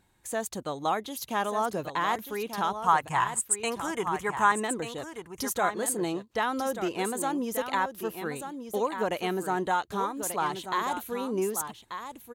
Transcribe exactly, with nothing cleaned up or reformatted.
Access to the largest catalog of ad-free top podcasts included with your Prime membership. To start listening, download the Amazon Music app for free or go to amazon dot com slash ad free news.